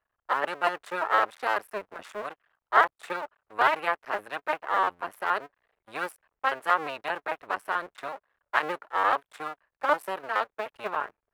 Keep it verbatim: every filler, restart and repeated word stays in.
آربل چھُ آبشار سۭتۍ مشہوٗر. اَتھ چھُ واریاہ تھزرٕ پٮ۪ٹھ آب وسان یُس پنژاہ میٖٹر پٮ۪ٹھ وسان چھُ. امیُک آب چھُ کوثر ناگ پٮ۪ٹھ یِوان.